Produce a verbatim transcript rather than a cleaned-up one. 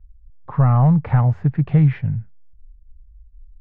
Crown calcification.